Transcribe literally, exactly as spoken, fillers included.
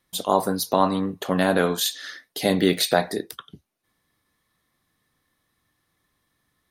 often spawning tornadoes can be expected.